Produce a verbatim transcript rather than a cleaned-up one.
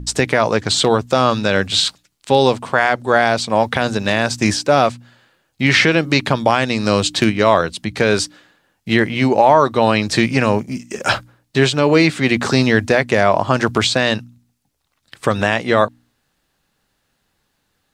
stick out like a sore thumb that are just full of crabgrass and all kinds of nasty stuff, you shouldn't be combining those two yards because you're, you are going to, you know, there's no way for you to clean your deck out one hundred percent from that yard